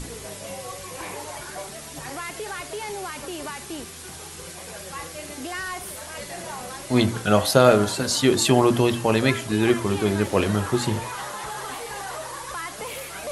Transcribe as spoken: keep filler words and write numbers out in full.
वाटी, वाटी, वाटी. Glace. Oui, alors ça, ça si, si on l'autorise pour les mecs, je suis désolé, il faut l'autoriser pour les meufs aussi.